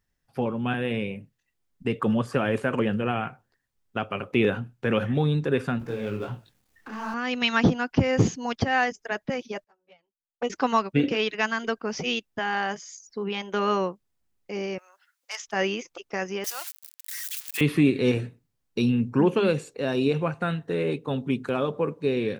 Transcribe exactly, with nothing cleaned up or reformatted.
forma de, de cómo se va desarrollando la, la partida. Pero es muy interesante, de verdad. Ay, me imagino que es mucha estrategia también. Pues como Sí, que ir ganando cositas, subiendo eh, estadísticas y eso. sí, sí. Es- e incluso es, ahí es bastante complicado porque